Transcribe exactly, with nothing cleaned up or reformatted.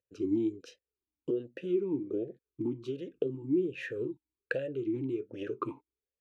nyingi. Omupiira ogwo gugire omu maisho kandi eriyo negwirukaho.